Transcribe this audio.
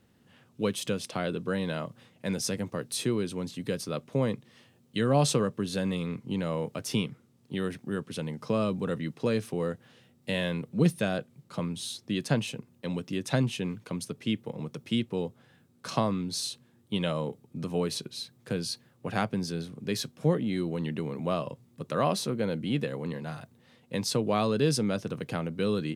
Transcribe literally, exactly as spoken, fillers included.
which does tire the brain out. And the second part too is once you get to that point, you're also representing, you know, a team. You're, you're representing a club, whatever you play for. And with that comes the attention. And with the attention comes the people. And with the people comes, you know, the voices. Because what happens is they support you when you're doing well, but they're also going to be there when you're not. And so while it is a method of accountability,